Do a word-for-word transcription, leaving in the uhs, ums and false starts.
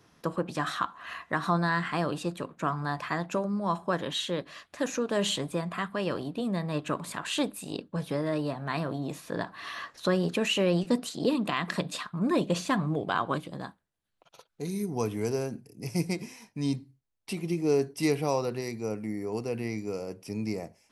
都会比较好。然后呢，还有一些酒庄呢，它的周末或者是特殊的时间，它会有一定的那种小市集，我觉得也蛮有意思的。所以就是一个体验感很强的一个项目吧，我觉得。诶，我觉得你这个这个介绍的这个旅游的这个景点。